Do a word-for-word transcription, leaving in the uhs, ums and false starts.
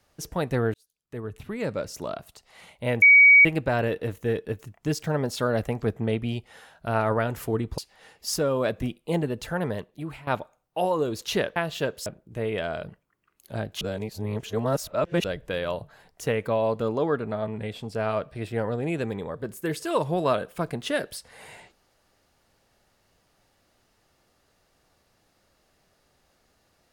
At this point, there were there were three of us left, and think about it. If the if this tournament started, I think with maybe uh, around forty plus. So at the end of the tournament, you have all of those chips. Cash ups. They uh, uh, like they'll take all the lower denominations out because you don't really need them anymore. But there's still a whole lot of fucking chips.